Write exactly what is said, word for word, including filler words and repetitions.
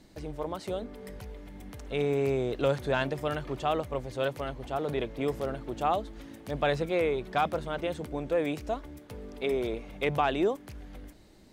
Información, eh, los estudiantes fueron escuchados, los profesores fueron escuchados, los directivos fueron escuchados. Me parece que cada persona tiene su punto de vista, eh, es válido.